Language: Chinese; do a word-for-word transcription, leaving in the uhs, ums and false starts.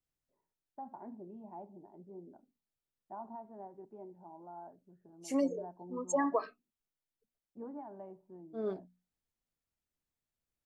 但反正挺厉害，挺难进的。然后他现在就变成了就是每天都在工作，监管，有点类似于，嗯，